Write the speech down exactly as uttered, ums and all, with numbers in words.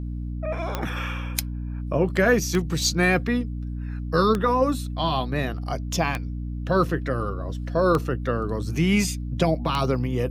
Okay, super snappy. Ergos, oh man, a ten. Perfect ergos, perfect ergos. These don't bother me at